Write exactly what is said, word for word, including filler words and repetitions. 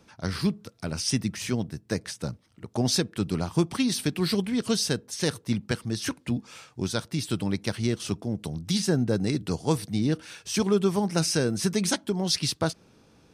ajoute à la séduction des textes. Le concept de la reprise fait aujourd'hui recette. Certes, il permet surtout aux artistes dont les carrières se comptent en dizaines d'années de revenir sur le devant de la scène. C'est exactement ce qui se passe